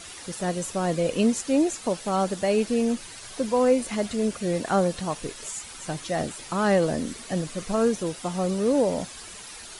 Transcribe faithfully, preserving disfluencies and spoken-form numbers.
To satisfy their instincts for father baiting, the boys had to include other topics, such as Ireland and the proposal for Home Rule.